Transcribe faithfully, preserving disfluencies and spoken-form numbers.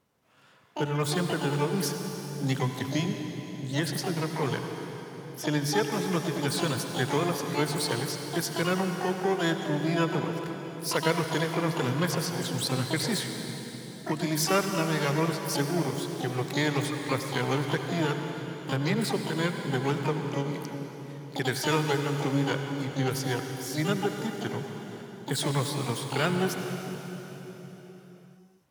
Pero no siempre te lo dicen, ni con qué fin, y ese es el gran problema. Silenciar las notificaciones de todas las redes sociales es ganar un poco de tu vida de vuelta. Sacar los teléfonos de las mesas es un sano ejercicio. Utilizar navegadores seguros que bloqueen los rastreadores de actividad también es obtener de vuelta tu vida. Que terceros vengan tu vida y privacidad sin advertírtelo es uno de los grandes